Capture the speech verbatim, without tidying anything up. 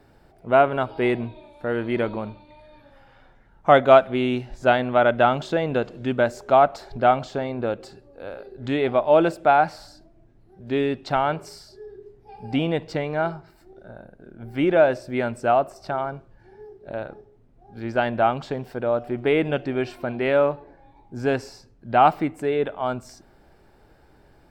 Wir wollen noch beten, bevor wir wiedergehen. Herr Gott, wir sagen wir Dankeschön, dass du bist Gott. Dankeschön, dass uh, du über alles bist. Du kannst deine Dinge uh, wieder als wir uns selbst tun. Uh, wir sagen Dankeschön für das. Wir beten, dass du von dir das David sieht, uns